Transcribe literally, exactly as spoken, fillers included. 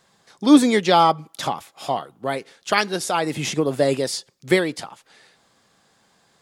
Losing your job, tough, hard, right? Trying to decide if you should go to Vegas, very tough.